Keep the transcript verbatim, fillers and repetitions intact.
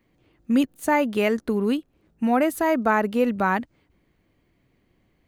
ᱢᱤᱫᱥᱟᱭ ᱜᱮᱞ ᱛᱩᱨᱩᱭ ,ᱢᱚᱲᱮᱥᱟᱭ ᱵᱟᱨᱜᱮᱞ ᱵᱟᱨ